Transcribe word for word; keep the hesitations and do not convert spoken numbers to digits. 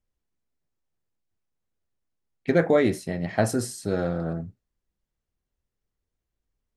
كده كويس يعني، حاسس آه،